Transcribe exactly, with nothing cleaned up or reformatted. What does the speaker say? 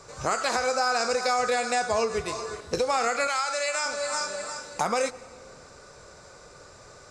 රට හැර දාලා ඇමරිකාවට යන්නේ නැහැ පවුල් පිටින්. එතුමා රටට ආදරේ නම් ඇමරිකාව